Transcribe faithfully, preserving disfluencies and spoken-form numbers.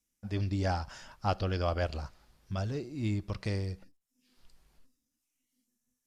de un día a Toledo a verla, ¿vale? Y porque